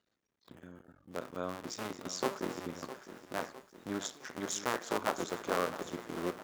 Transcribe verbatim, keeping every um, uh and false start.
Yeah, but well, you see, it's, it's so crazy, you know. Like you str- you strive so hard to secure a G P U,